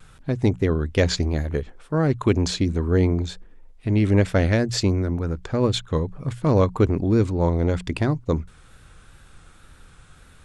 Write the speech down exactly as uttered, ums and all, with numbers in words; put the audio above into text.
I think they were guessing at it, for I couldn't see the rings, and even if I had seen them with a telescope, a fellow couldn't live long enough to count them.